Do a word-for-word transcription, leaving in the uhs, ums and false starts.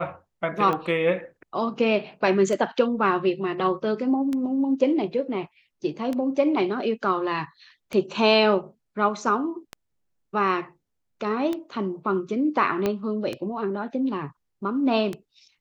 em thấy Rồi, ok ấy. ok. Vậy mình sẽ tập trung vào việc mà đầu tư cái món món món chính này trước nè. Chị thấy món chính này nó yêu cầu là thịt heo, rau sống, và cái thành phần chính tạo nên hương vị của món ăn đó chính là mắm nêm.